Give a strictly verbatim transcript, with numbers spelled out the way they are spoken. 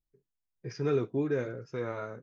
Es una locura, o sea,